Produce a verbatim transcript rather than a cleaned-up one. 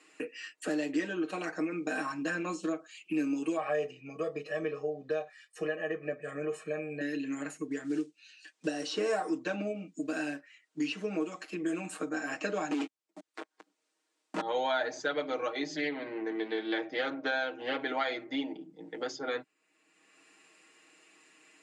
فالاجيال اللي طالعه كمان بقى عندها نظره ان الموضوع عادي، الموضوع بيتعمل اهو، ده فلان قريبنا بيعمله، فلان اللي نعرفه بيعمله، بقى شائع قدامهم وبقى بيشوفوا الموضوع كتير بينهم فبقى اعتادوا عليه. هو السبب الرئيسي من من الاعتياد ده غياب الوعي الديني، ان مثلا